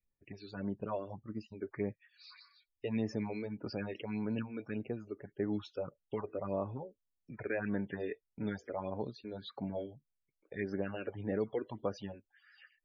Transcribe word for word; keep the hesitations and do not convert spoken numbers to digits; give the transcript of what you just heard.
que eso sea mi trabajo, porque siento que en ese momento, o sea, en el, que, en el momento en el que haces lo que te gusta por trabajo, realmente no es trabajo, sino es como, es ganar dinero por tu pasión.